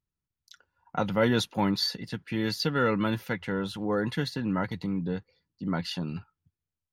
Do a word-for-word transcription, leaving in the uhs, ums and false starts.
At various points, it appears several manufacturers were interested in marketing the Dymaxion.